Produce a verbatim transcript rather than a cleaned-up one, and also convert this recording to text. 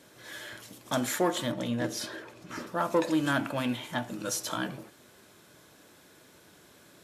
Unfortunately, that's probably not going to happen this time.